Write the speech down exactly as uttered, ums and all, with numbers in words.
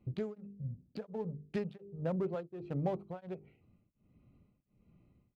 doing double-digit numbers like this and multiplying it,